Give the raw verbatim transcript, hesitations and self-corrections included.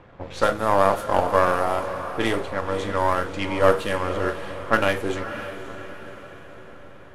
We're setting it all out for all of our uh, video cameras, you know, our D V R cameras or our night vision.